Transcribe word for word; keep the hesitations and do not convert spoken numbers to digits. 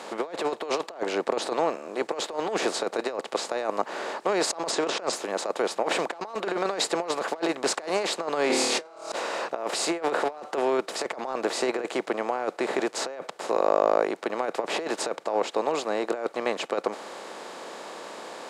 убивать его тоже так же. Просто, ну, и просто он учится это делать постоянно. Ну и самосовершенствование, соответственно. В общем, команду Luminosity можно хвалить бесконечно, но и сейчас все выхватывают, все команды, все игроки понимают их рецепт и понимают вообще рецепт того, что нужно, и играют не меньше. Поэтому